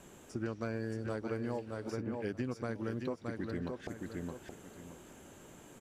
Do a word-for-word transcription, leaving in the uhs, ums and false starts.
Це един от най- най-големи, един от най-големите опити, които има.